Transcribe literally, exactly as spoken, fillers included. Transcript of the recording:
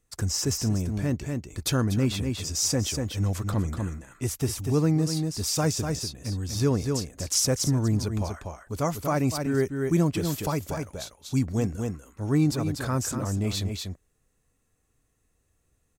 consistently impending, determination is essential in overcoming them. It's this willingness, decisiveness, and resilience that sets Marines apart. With our fighting spirit, we don't just fight battles, we win them. Marines are the constant our nation